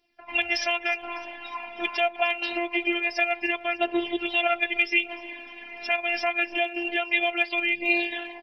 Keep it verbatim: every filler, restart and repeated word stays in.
menyesalkan ucapan Rocky Gerung yang sangat tidak pantas untuk seorang akademisi. Sangat menyesalkan dan jam lima belas sore ini